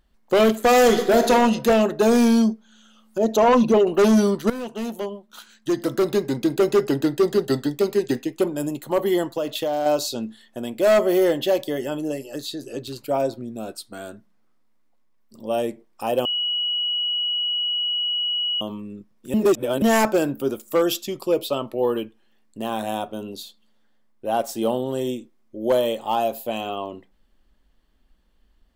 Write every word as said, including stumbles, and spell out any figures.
Fake face, that's all you gotta do. That's all you gotta do. It's real simple. And then you come over here and play chess, and, and then go over here and check your. I mean, like, it's just it just drives me nuts, man. Like I don't. Um, it didn't happen for the first two clips I imported. Now it happens. That's the only way I have found